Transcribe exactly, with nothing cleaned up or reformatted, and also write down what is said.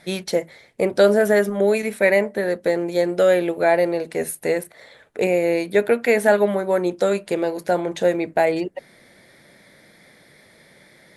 Liche. Entonces es muy diferente dependiendo del lugar en el que estés. Eh, yo creo que es algo muy bonito y que me gusta mucho de mi país.